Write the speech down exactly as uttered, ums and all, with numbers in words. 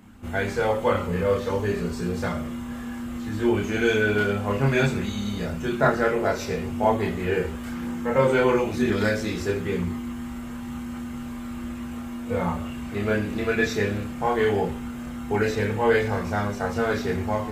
还是要换回到消费者身上。其实我觉得好像没有什么意义啊，就大家都把钱花给别人，那到最后都不是留在自己身边，对啊，你们你们的钱花给我，我的钱花给厂商，厂商的钱花给